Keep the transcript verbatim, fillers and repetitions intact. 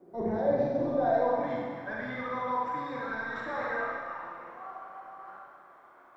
Oké, okay, zit er goed bij op drie. En wie hebben we dan op vier? Even kijken.